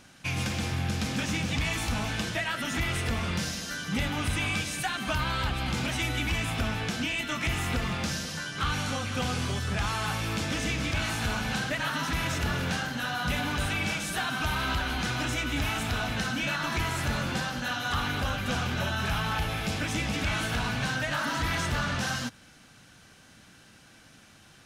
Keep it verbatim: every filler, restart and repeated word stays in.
Držím ti miesto, teraz už vieš to, nemusíš sa báť. Držím ti miesto, nie je to gesto, ako toľkokrát. Držím ti miesto, teraz už vieš to, nemusíš sa báť. Držím ti miesto, nie je to gesto, ako toľkokrát. Držím ti miesto, teraz už vieš to.